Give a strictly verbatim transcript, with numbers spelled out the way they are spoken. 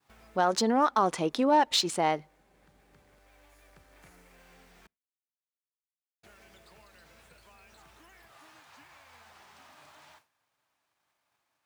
"Well, General, I'll take you up," she said.